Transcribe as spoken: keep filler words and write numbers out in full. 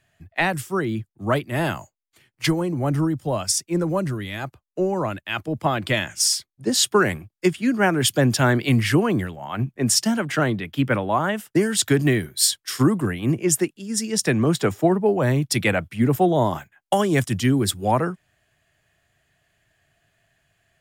ad-free right now. Join Wondery Plus in the Wondery app or on Apple Podcasts. This spring, if you'd rather spend time enjoying your lawn instead of trying to keep it alive, there's good news. TruGreen is the easiest and most affordable way to get a beautiful lawn. All you have to do is water,